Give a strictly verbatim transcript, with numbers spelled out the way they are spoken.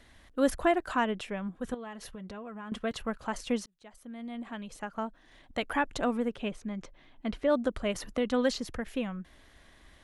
It was quite a cottage room, with a lattice window, around which were clusters of jessamine and honeysuckle that crept over the casement and filled the place with their delicious perfume.